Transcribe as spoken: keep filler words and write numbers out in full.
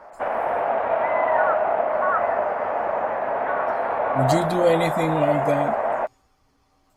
Would you do anything like that?